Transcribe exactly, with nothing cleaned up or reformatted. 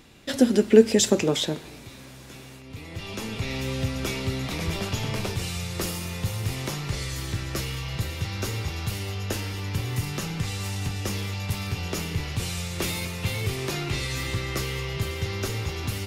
Voorzichtig de plukjes wat lossen.